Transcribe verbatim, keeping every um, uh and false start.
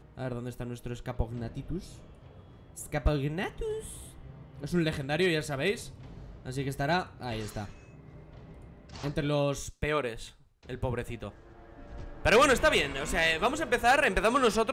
A ver, ¿dónde está nuestro Scapognathithus? Scapognathus. Es un legendario, ya sabéis. Así que estará, ahí está, entre los peores, el pobrecito. Pero bueno, está bien, o sea, vamos a empezar, empezamos nosotros.